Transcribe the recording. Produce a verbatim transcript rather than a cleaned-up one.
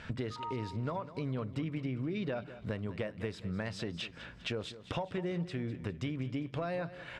disc is not in your D V D reader, then you'll get this message. Just pop it into the D V D player